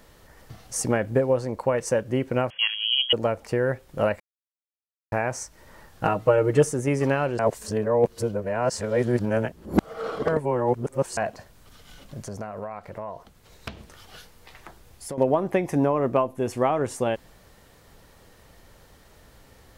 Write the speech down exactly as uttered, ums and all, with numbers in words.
See, my bit wasn't quite set deep enough left here that I could pass, uh, but it would just as easy now just zero to the value and then it set. It does not rock at all. So the one thing to note about this router sled